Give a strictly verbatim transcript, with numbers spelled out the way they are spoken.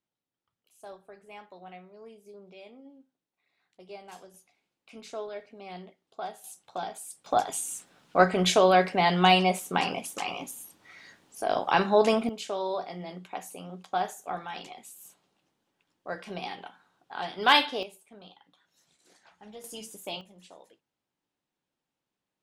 So for example, when I'm really zoomed in, again, that was controller command plus, plus, plus, or controller command minus, minus, minus. So I'm holding control and then pressing plus or minus, or command. Uh, in my case, command. I'm just used to saying control.